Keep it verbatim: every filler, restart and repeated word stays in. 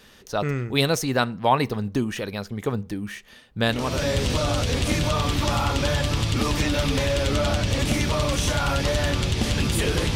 Så att mm. å ena sidan var han lite av en douche, eller ganska mycket av en douche. Men å andra